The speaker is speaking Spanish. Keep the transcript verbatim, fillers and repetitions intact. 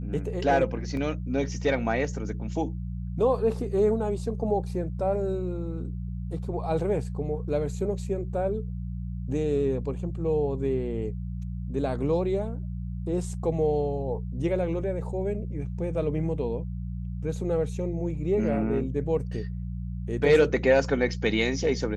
Este, claro, eh, porque si no, no existieran maestros de Kung Fu. No, es que es una visión como occidental, es como al revés, como la versión occidental de, por ejemplo, de, de la gloria, es como llega la gloria de joven y después da lo mismo todo, pero es una versión muy griega mm. del deporte. Entonces, pero te quedas con la experiencia y sobre